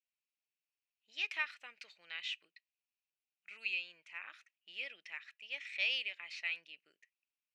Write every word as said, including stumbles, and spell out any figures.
یه تختم تو خونش بود. روی این تخت یه رو تختی خیلی قشنگی بود.